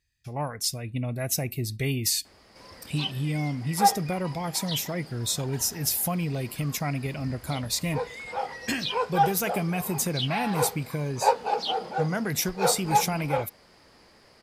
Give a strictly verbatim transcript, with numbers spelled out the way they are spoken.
arts. Like, you know, that's like his base. He, he um he's just a better boxer and striker, so it's it's funny like him trying to get under Conor's skin. But there's like a method to the madness, because remember Triple C was trying to get a